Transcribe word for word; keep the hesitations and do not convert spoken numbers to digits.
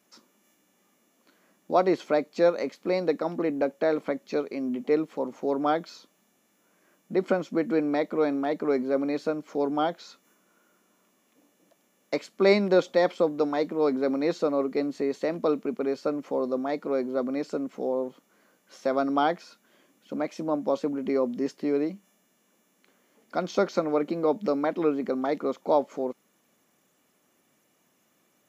What is fracture? Explain the complete ductile fracture in detail for four marks. Difference between macro and micro examination, four marks. Explain the steps of the micro examination, or you can say sample preparation for the micro examination, for seven marks. So maximum possibility of this theory. Construction working of the metallurgical microscope for